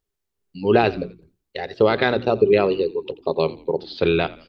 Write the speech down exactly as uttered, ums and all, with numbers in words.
ملازمه، يعني سواء كانت هذه الرياضه هي كره القدم، كره السله،